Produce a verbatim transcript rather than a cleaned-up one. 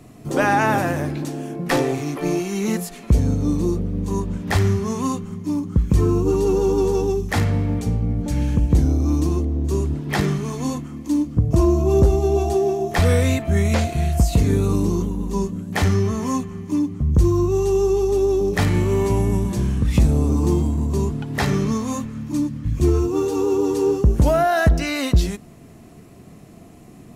back, baby, it's you, you, you, you, you, baby, it's you, you, you, you, you. What did you